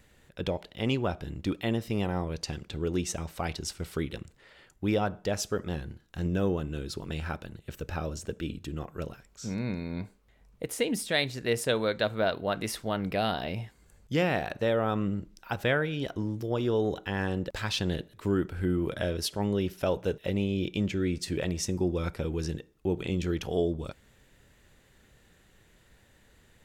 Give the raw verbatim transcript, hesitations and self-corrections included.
Adopt any weapon, do anything in our attempt to release our fighters for freedom. We are desperate men, and no one knows what may happen if the powers that be do not relax. Mm. It seems strange that they're so worked up about what, this one guy. Yeah, they're um a very loyal and passionate group who uh, strongly felt that any injury to any single worker was an well, injury to all work.